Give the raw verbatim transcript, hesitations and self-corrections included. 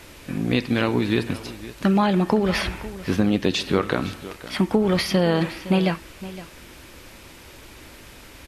Имеет мировую известность. Ta on maailma kuulus. Это знаменитая четверка. See on kuulus neljak.